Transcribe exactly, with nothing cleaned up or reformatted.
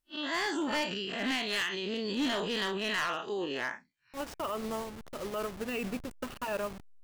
زهير امان يعني من هنا وهنا وهنا على طول يعني. ما شاء الله ما شاء الله، ربنا يديك الصحة يا رب.